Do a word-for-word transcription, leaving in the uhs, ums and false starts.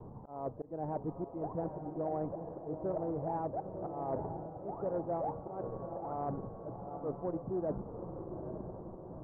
Uh, they're going to have to keep the intensity going. They certainly have uh, eight setters out in front. Um, that's number forty-two. That's